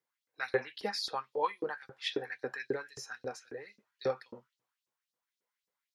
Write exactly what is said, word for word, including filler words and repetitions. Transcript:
Las reliquias son hoy una capilla de la catedral de Saint-Lazare de Autun.